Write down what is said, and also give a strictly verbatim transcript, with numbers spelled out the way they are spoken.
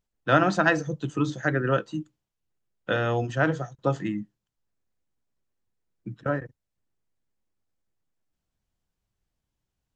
لو انا مثلا عايز احط الفلوس في حاجه دلوقتي، آه ومش عارف احطها في ايه. انت رايك؟